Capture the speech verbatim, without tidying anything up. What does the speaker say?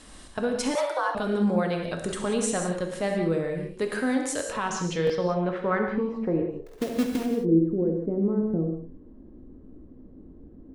About ten o'clock on the morning of the twenty-seventh of February, the currents of passengers along the Florentine Street set decidedly towards San Marco.